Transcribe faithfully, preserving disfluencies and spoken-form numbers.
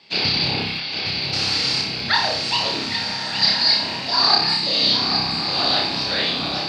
I like trains.